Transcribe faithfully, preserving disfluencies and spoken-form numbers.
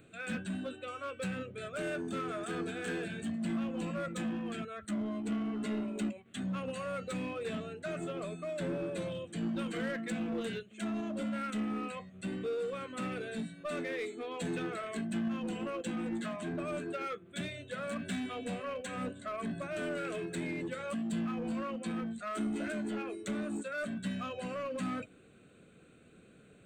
was gonna bend Billy Bobbitt. I wanna go in a cover room. I wanna go yelling, that's so cool. The Miracle is in trouble now. Who am I this fucking hometown? I wanna watch how fun time feed you. I wanna watch how fire it'll feed you. I wanna watch how sense how gossip. I wanna watch